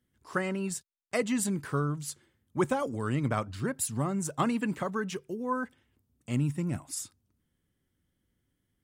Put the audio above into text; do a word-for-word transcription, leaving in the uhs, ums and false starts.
crannies, edges, and curves without worrying about drips, runs, uneven coverage, or anything else.